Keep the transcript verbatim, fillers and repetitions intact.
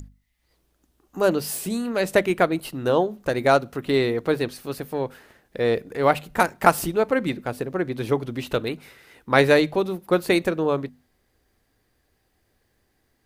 Mano, sim, mas tecnicamente não, tá ligado? Porque, por exemplo, se você for... é, eu acho que ca- cassino é proibido, cassino é proibido, o jogo do bicho também. Mas aí quando, quando você entra no âmbito